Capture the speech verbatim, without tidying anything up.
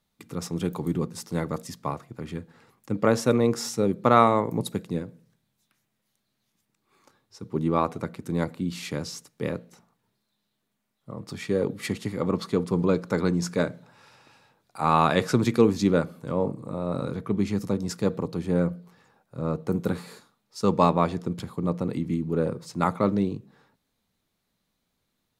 teda samozřejmě covidu a ty se to nějak vrací zpátky. Takže ten price earnings vypadá moc pěkně. Se podíváte, tak je to nějaký šest, pět, no, což je u všech těch evropských automobilek takhle nízké. A jak jsem říkal už dříve, jo, řekl bych, že je to tak nízké, protože ten trh se obává, že ten přechod na ten E V bude nákladný.